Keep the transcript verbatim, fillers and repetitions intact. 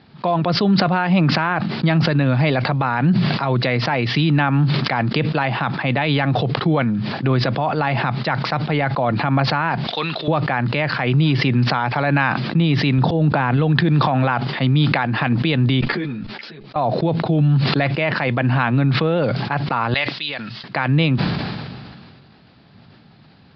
กองประชุมสภาแห่งชาติยังเสนอให้รัฐบาลเอาใจใส่ชี้นำการเก็บรายหับให้ได้อย่างครบถ้วนโดยเฉพาะรายหับจากทรัพยากรธรรมชาติค้นคว้าการแก้ไขหนี้สินสาธารณะหนี้สินโครงการลงทุนของรัฐให้มีการหันเปลี่ยนดีขึ้นสืบต่อควบคุมและแก้ไขปัญหาเงินเฟ้ออัตราแลกเปลี่ยนการเน่ง